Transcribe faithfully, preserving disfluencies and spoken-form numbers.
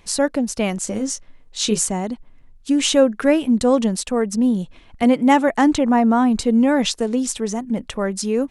"Circumstances," she said. "You showed great indulgence towards me, and it never entered my mind to nourish the least resentment towards you.